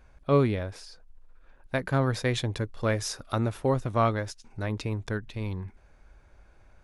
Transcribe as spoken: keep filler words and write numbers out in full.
Oh yes, that conversation took place on the fourth of August, nineteen thirteen.